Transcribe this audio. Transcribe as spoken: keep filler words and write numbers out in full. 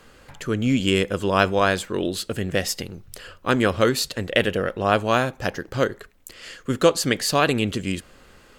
to a new year of Livewire's rules of investing. I'm your host and editor at Livewire, Patrick Poke. We've got some exciting interviews